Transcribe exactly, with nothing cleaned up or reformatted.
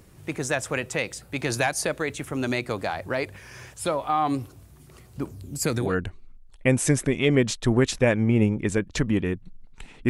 because that's what it takes, because that separates you from the Mako guy, right? So, um, the, so the word. And since the image to which that meaning is attributed